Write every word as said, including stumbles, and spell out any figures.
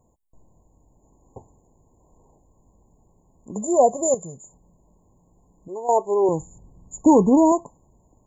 Где ответить на вопрос? Что, дурак?